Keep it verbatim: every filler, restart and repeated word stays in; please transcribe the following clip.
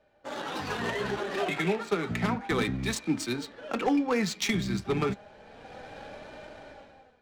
He can also calculate distances and always chooses the most